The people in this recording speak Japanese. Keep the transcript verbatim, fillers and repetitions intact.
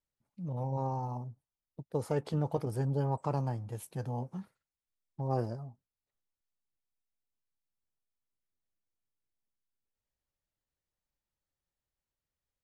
まあ、ちょっと最近のこと全然わからないんですけど、はい。